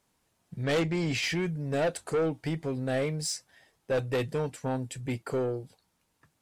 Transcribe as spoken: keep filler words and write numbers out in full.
Maybe he should not call people names that they don't want to be called.